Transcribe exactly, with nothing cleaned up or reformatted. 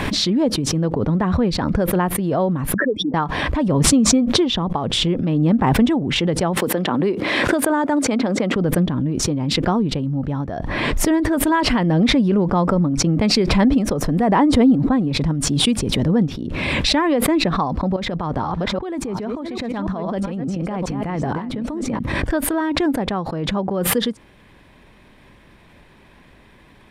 十月举行的股东大会上，特斯拉 C E O 马斯克提到，他有信心至少保持每年百分之五十的交付增长率。特斯拉当前呈现出的增长率显然是高于这一目标的。虽然特斯拉产能是一路高歌猛进，但是产品所存在的安全隐患也是他们急需解决的问题。十二月三十号，彭博社报道，为了解决后视摄像头和前引擎盖井盖的安全风险，特斯拉正在召回超过四十